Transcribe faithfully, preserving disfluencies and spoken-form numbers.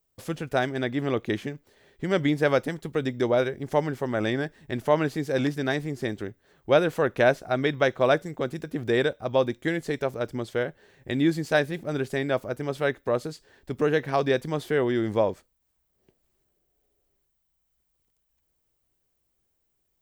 future time and a given location, human beings have attempted to predict the weather informally for millennia and formally since at least the nineteenth century. Weather forecasts are made by collecting quantitative data about the current state of the atmosphere and using scientific understanding of atmospheric process to project how the atmosphere will evolve.